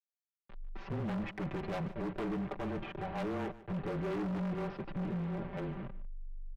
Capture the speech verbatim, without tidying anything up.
Seaman studierte am Oberlin College, Ohio und der Yale University in New Haven.